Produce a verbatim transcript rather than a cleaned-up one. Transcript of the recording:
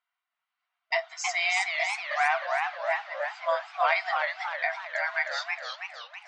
And the sand and gravel on Long Island in every direction.